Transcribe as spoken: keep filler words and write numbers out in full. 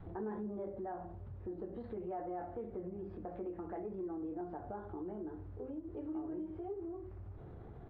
À Marinette, là, je ne sais plus ce que j'y avais appris, c'était lui ici, parce que les Cancalaises, ils l'ont des dans sa part quand même. Hein. Oui, et vous le ah, connaissez, oui. vous